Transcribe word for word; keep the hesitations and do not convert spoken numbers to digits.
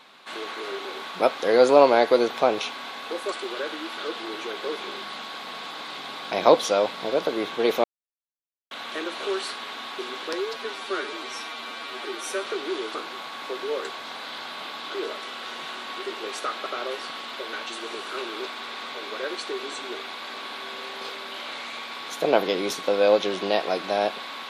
Well, there goes Little Mac with his punch. I hope so. I bet that'd be pretty fun. And of course, when you play with your friends, you can set the rules for glory. I mean, like, you can play stock battles or matches with your opponent on whatever stages you want. Still never get used to the villagers' net like that.